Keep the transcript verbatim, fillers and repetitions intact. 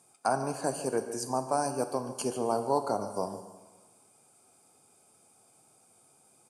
αν είχα χαιρετίσματα για τον κυρ-Λαγόκαρδο.